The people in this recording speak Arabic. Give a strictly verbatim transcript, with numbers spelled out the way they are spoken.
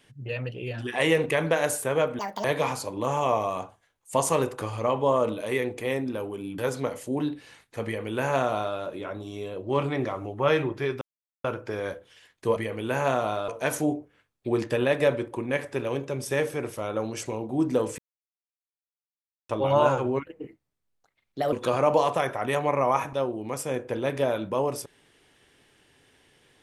بيعمل ايه يعني؟ لأيا كان بقى السبب، لو حاجة حصل لها، فصلت كهرباء لأيا كان، لو الجهاز مقفول، فبيعمل لها يعني وورنينج على الموبايل، وتقدر ت- ت- بيعمل لها وقفه. والتلاجة بتكونكت لو انت مسافر، فلو مش موجود، لو في، طلع لها واو. وورنينج. لو الكهرباء قطعت عليها مرة واحدة، ومثلا التلاجة الباور